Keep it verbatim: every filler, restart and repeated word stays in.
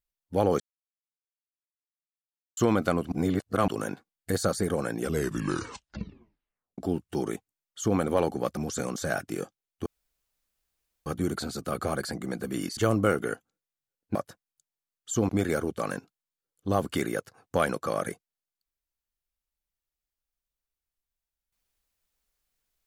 Valois. Suomentanut Nili Rantunen, Esa Sironen ja Leevi Lehto. Kulttuuri. Suomen valokuvat museon säätiö. tuhatyhdeksänsataakahdeksankymmentäviisi. John Berger. Nat. Suom Mirja Rutanen. Love-kirjat. Painokaari.